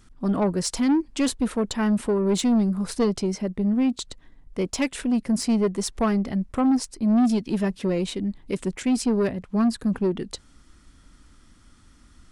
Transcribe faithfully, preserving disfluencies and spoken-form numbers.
On August tenth, just before time for resuming hostilities had been reached, they tactfully conceded this point and promised immediate evacuation if the treaty were at once concluded.